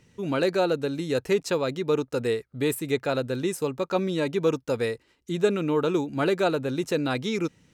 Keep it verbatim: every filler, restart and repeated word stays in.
ಮಳೆಗಾಲದಲ್ಲಿ ಯಥೇಚ್ಛವಾಗಿ ಬರುತ್ತದೆ, ಬೇಸಿಗೆ ಕಾಲದಲ್ಲಿ ಸ್ವಲ್ಪ ಕಮ್ಮಿಯಾಗಿ ಬರುತ್ತವೆ, ಇದನ್ನು ನೋಡಲು ಮಳೆಗಾಲದಲ್ಲಿ ಚೆನ್ನಾಗಿ ಇರು.